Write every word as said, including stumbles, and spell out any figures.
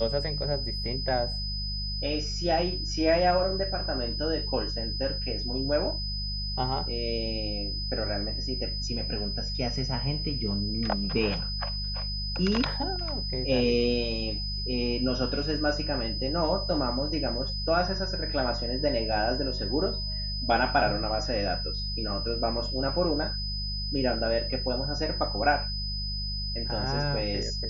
Todos hacen cosas distintas. Eh, sí, hay, sí hay ahora un departamento de call center que es muy nuevo. Ajá. Eh, pero realmente si, te, si me preguntas qué hace esa gente, yo ni idea. Y ah, okay, eh, eh, nosotros es básicamente, no, tomamos, digamos, todas esas reclamaciones denegadas de los seguros van a parar una base de datos y nosotros vamos una por una mirando a ver qué podemos hacer para cobrar. Entonces, ah, pues, okay,